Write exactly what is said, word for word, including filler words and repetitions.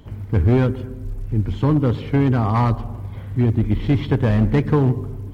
gehört in besonders schöner Art wird die Geschichte der Entdeckung